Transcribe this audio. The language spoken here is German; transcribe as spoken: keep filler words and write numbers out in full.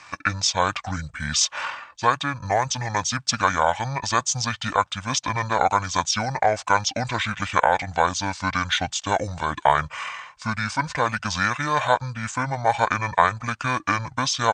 Inside Greenpeace. Seit den neunzehnhundertsiebziger Jahren setzen sich die AktivistInnen der Organisation auf ganz unterschiedliche Art und Weise für den Schutz der Umwelt ein. Für die fünfteilige Serie hatten die FilmemacherInnen Einblicke in bisher